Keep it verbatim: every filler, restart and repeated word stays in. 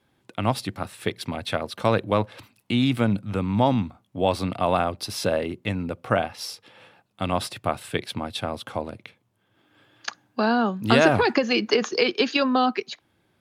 an osteopath fixed my child's colic. Well, even the mum wasn't allowed to say in the press, an osteopath fixed my child's colic. Wow. Yeah. I'm surprised because it, it's it, if your market